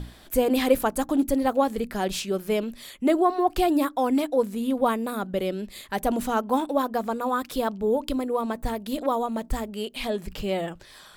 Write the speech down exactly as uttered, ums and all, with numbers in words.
te ni hari bata kunyitanira gwa thirikari ciothe niguo mukenya one uthii wa na mbere ata mubango wa gavana wa Kiambu Kimani Wamatangi wa Wamatangi Healthcare